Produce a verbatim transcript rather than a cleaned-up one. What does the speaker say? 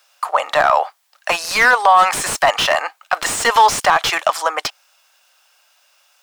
window, a year-long suspension of the civil statute of limitations.